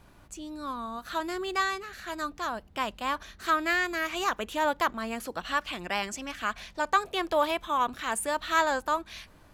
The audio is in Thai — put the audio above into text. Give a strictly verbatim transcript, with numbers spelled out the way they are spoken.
จริงเหรอคราวหน้าไม่ได้นะคะน้องเก่าไก่แก้วคราวหน้านะถ้าอยากไปเที่ยวแล้วกลับมายังสุขภาพแข็งแรงใช่ไหมคะเราต้องเตรียมตัวให้พร้อมค่ะเสื้อผ้าเราจะต้อง